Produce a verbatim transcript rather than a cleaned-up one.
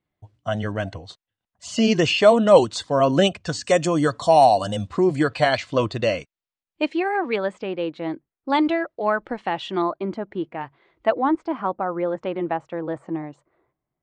on your rentals. See the show notes for a link to schedule your call and improve your cash flow today. If you're a real estate agent, lender, or professional in Topeka that wants to help our real estate investor listeners,